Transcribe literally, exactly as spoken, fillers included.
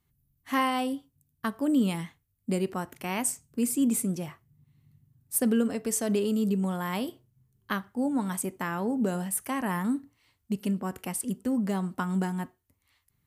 Hai, aku Nia dari podcast Puisi di Senja. Sebelum episode ini dimulai, aku mau ngasih tahu bahwa sekarang bikin podcast itu gampang banget.